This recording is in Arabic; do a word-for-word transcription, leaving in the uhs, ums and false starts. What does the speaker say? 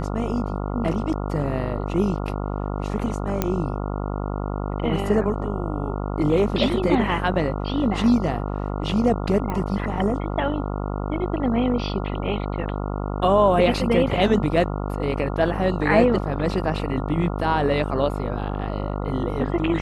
اسمها ايه دي؟ إمم. قريبة آه، جيك، مش فاكر اسمها ايه. الممثلة آآ برضه اللي هي في الآخر تقريبا جينا، حملت. جينا. جينا جينا بجد جينا، دي فعلا. نسيت أوي نسيت لمّا هي مشيت في الآخر، اه هي عشان بجد كانت ضايقت حامل أوي. بجد، هي كانت فعلا حامل بجد، أيوه. فمشت عشان البيبي بتاعها اللي هي خلاص هي بقى بس كانت الهردوش